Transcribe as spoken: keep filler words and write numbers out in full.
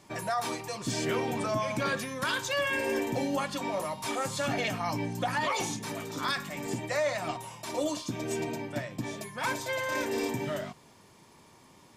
And now with them shoes on. Because you rushing. Ooh, I just wanna punch her in her face. I can't stand her. Ooh, she too fast. She rushing. Girl.